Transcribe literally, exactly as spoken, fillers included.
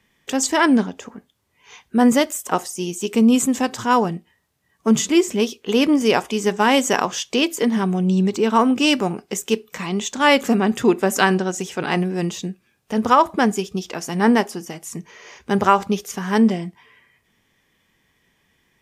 was für andere tun. Man setzt auf sie, sie genießen Vertrauen. Und schließlich leben sie auf diese Weise auch stets in Harmonie mit ihrer Umgebung. Es gibt keinen Streit, wenn man tut, was andere sich von einem wünschen. Dann braucht man sich nicht auseinanderzusetzen. Man braucht nichts verhandeln.